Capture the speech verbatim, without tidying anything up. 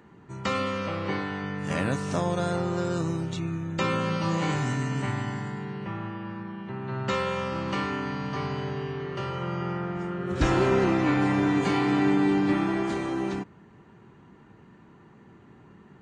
and I thought I loved you then.